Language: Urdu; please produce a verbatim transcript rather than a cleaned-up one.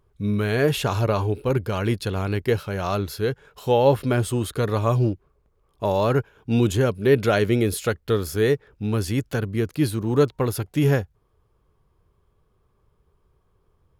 میں شاہراہوں پر گاڑی چلانے کے خیال سے خوف محسوس کر رہا ہوں، اور مجھے اپنے ڈرائیونگ انسٹرکٹر سے مزید تربیت کی ضرورت پڑ سکتی ہے۔